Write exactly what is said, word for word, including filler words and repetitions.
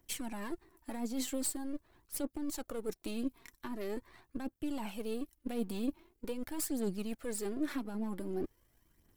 ईश्वरा राजेश र'शन, सपन चक्रवर्ती आरो बाप्पी लाहिरी बायदि देंखो सुजुगिरिफोरजों हाबा मावदोंमोन।